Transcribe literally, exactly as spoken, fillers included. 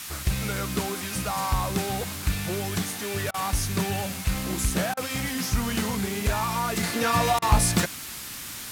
Невдовзі стало повністю ясно, усе вирішую не я, їхня ласка.